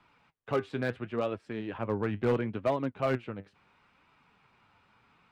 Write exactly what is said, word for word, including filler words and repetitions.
coach the Nets? Would you rather see have a rebuilding development coach or an ex-